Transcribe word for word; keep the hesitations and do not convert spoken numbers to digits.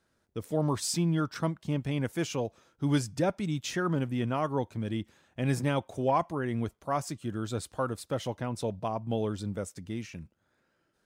the former senior Trump campaign official who was deputy chairman of the inaugural committee and is now cooperating with prosecutors as part of special counsel Bob Mueller's investigation.